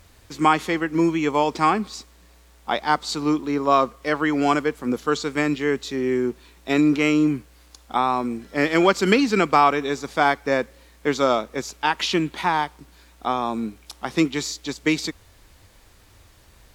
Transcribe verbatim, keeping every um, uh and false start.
This is my favorite movie of all times. I absolutely love every one of it, from the first Avenger to Endgame. Um, and, and what's amazing about it is the fact that there's a it's action-packed. Um, I think just just basic.